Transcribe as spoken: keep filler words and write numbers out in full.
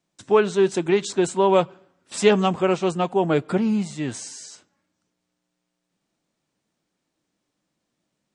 используется греческое слово, всем нам хорошо знакомое, кризис.